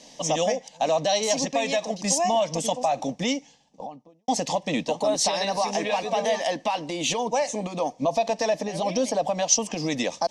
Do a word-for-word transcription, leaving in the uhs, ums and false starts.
mille euros. Alors derrière, si j'ai pas eu d'accomplissement, je me sens pas accompli. C'est trente minutes. Hein. Ça n'a rien à voir. Elle parle pas d'elle, elle parle des gens ouais. qui sont dedans. Mais enfin, quand elle a fait les enjeux, c'est la première chose que je voulais dire.